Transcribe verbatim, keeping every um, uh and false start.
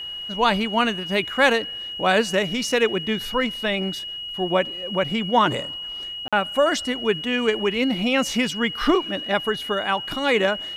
Why he wanted to take credit was that he said it would do three things for what, what he wanted. Uh, first, it would do, it would enhance his recruitment efforts for Al-Qaeda